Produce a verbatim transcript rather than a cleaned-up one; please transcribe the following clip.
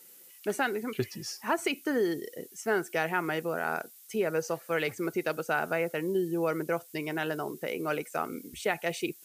Men sen liksom, här sitter vi svenskar hemma i våra tv-soffor liksom, och tittar på så här, vad heter det, nyår med drottningen eller någonting och liksom käkar chips